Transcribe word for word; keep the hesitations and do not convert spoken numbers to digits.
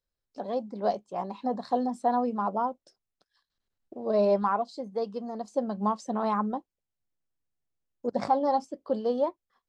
لغاية دلوقتي، يعني إحنا دخلنا ثانوي مع بعض، ومعرفش إزاي جبنا نفس المجموع في ثانوية عامة، ودخلنا نفس الكلية،